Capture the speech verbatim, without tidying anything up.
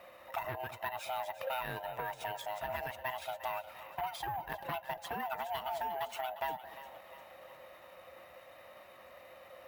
And much better sales of flour than Boris Johnson's, and how much better she's doing. And it's all a pay cut to her, isn't it? It's all literally built.